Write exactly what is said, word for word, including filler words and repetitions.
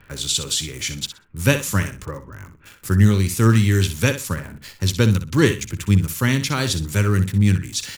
Association's VetFran program. For nearly thirty years, VetFran has been the bridge between the franchise and veteran communities,